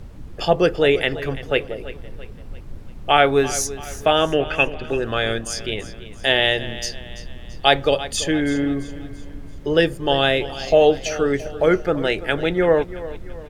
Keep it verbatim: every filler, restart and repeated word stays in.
publicly and completely. I was far more comfortable in my own skin, and I got to live my whole truth openly. And when you're